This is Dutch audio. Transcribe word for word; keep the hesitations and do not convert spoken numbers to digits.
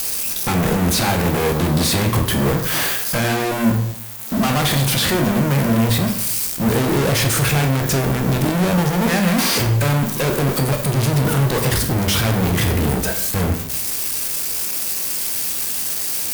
aan de, in het zuiden de, de, de zeecultuur. Um, maar waar zit het verschil in met Indonesië? Als je het vergelijkt met, uh, met, met India bijvoorbeeld, ja, um, uh, uh, er zitten een aantal echt onderscheidende ingrediënten. Um,